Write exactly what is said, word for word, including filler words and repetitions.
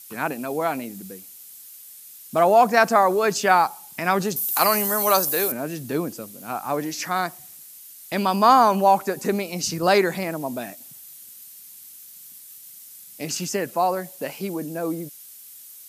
I didn't know where I needed to be. But I walked out to our wood shop, and I was just, I don't even remember what I was doing. I was just doing something. I, I was just trying. And my mom walked up to me, and she laid her hand on my back. And she said, Father, that he would know you.